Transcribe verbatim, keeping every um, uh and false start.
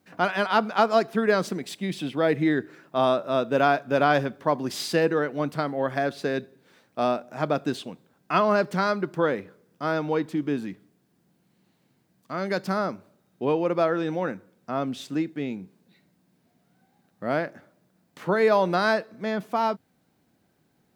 And I, I like threw down some excuses right here uh, uh, that I that I have probably said or at one time or have said. Uh, how about this one? I don't have time to pray. I am way too busy. I ain't got time. Well, what about early in the morning? I'm sleeping. Right? Pray all night, man. Five.